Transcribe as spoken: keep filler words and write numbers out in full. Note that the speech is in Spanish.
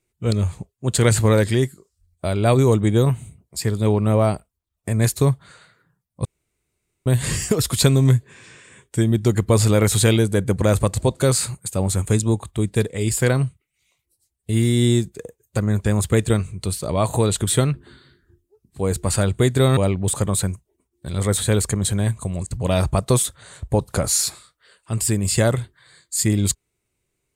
Bueno, muchas gracias por darle clic al audio o al video. Si eres nuevo nueva en esto o escuchándome, te invito a que pases a las redes sociales de Temporadas Patos Podcast. Estamos en Facebook, Twitter e Instagram. Y también tenemos Patreon. Entonces abajo en la descripción puedes pasar el Patreon o al buscarnos en, en las redes sociales que mencioné como Temporadas Patos Podcast. Antes de iniciar, si los